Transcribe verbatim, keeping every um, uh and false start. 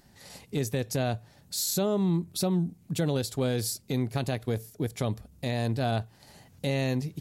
is that uh, some some journalist was in contact with, with Trump, and uh, and